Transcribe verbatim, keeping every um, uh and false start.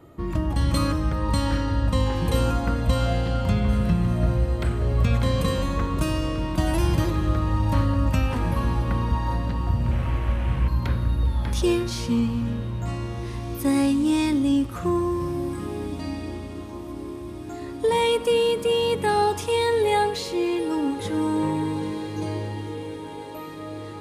天使在夜里哭，泪滴滴到天亮时露珠。